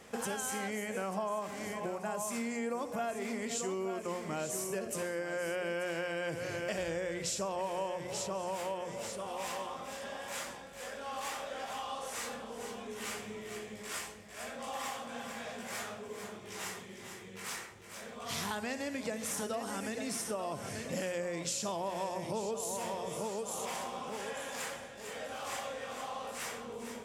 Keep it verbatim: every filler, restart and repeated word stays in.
سینه ها اون اسیر و پریشون و مستته ای شاه شاه همه نمیگن این صدا همه نیستا ای شاه